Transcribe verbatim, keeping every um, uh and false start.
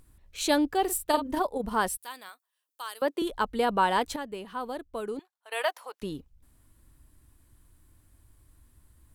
शंकर स्तब्ध उभा असताना पार्वती आपल्या बाळाच्या देहावर पडून रडत होती.